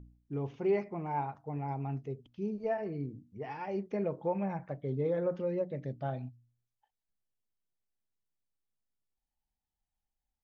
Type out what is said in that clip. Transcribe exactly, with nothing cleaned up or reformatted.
lo fríes con la, con la mantequilla y ya ahí te lo comes hasta que llegue el otro día que te paguen.